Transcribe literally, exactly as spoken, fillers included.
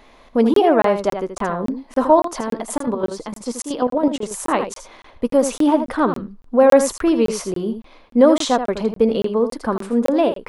When he arrived at the town, the whole town assembled as to see a wondrous sight, because he had come, whereas previously no shepherd had been able to come from the lake.